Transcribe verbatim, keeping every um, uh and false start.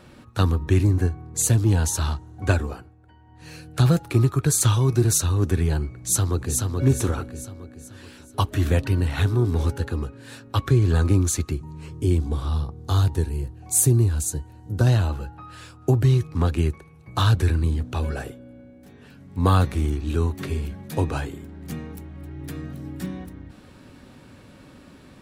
තම බිරිඳ, සැමියා සහ දරුවන්. තවත් කෙනෙකුට සහෝදර සහෝදරයන් සමග සමග මිතුරන්. අපි වැටෙන හැම මොහොතකම අපේ ළඟින් සිටි ඒ මහා ආදරය, සෙනෙහස, දයාව ඔබේත් මගේත් ආදරණීය පවුලයි. මාගේ ලෝකේ ඔබයි.